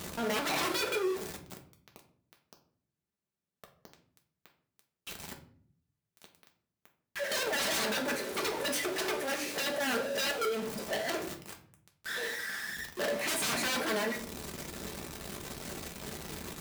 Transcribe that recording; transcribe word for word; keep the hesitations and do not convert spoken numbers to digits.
我没回来。他小时候可能，